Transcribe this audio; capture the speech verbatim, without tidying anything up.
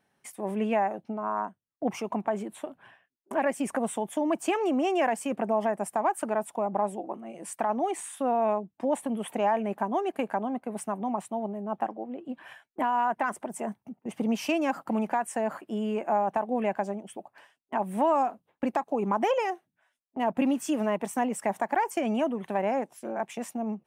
влияют на общую композицию российского социума. Тем не менее, Россия продолжает оставаться городской образованной страной с постиндустриальной экономикой, экономикой в основном основанной на торговле и а, транспорте, то есть перемещениях, коммуникациях и а, торговле и оказании услуг. В, при такой модели примитивная персоналистская автократия не удовлетворяет общественным